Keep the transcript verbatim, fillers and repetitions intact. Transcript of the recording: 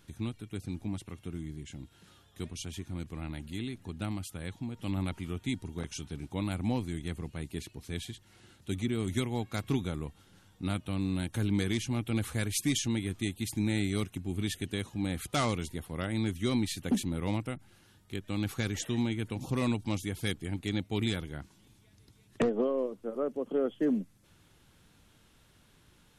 πυκνότητα του εθνικού μας πρακτορείου ειδήσεων. Και όπως σας είχαμε προαναγγείλει, κοντά μας θα έχουμε τον αναπληρωτή Υπουργό Εξωτερικών, αρμόδιο για ευρωπαϊκές υποθέσεις, τον κύριο Γιώργο Κατρούγκαλο. Να τον καλημερίσουμε, να τον ευχαριστήσουμε, γιατί εκεί στη Νέα Υόρκη που βρίσκεται έχουμε επτά ώρες διαφορά, είναι δυόμιση τα ξημερώματα, και τον ευχαριστούμε για τον χρόνο που μας διαθέτει, αν και είναι πολύ αργά. Εγώ θεωρώ υποχρέωσή μου